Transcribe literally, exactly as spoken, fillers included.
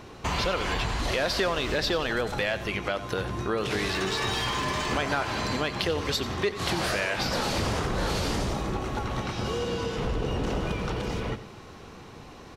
Son of a bitch. Yeah, that's the only that's the only real bad thing about the rosaries is you might not you might kill them just a bit too fast.